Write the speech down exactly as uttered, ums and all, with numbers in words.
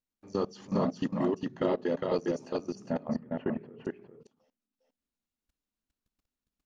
Ansatz von Antibiotika, der Persistenz züchtet.